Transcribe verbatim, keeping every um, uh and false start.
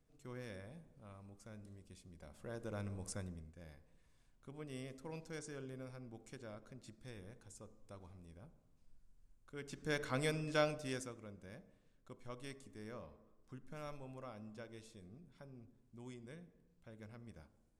교회에 목사님이 계십니다. 프레드라는 목사님인데 그분이 토론토에서 열리는 한 목회자 큰 집회에 갔었다고 합니다. 그 집회 강연장 뒤에서 그런데 그 벽에 기대어 불편한 몸으로 앉아 계신 한 노인을 발견합니다.